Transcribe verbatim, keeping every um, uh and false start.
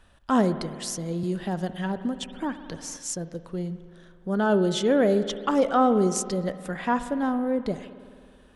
"I dare say you haven't had much practice," said the Queen. "When I was your age, I always did it for half an hour a day."